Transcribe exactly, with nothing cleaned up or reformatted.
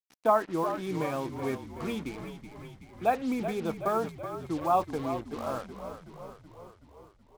Start your email with greetings. Let me be the first to welcome you to Earth.